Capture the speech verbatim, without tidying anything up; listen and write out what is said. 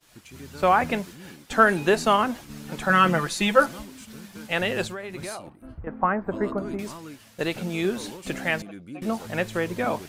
So I can turn this on and turn on my receiver, and it is ready to go. It finds the frequencies that it can use to transmit the signal, and it's ready to go.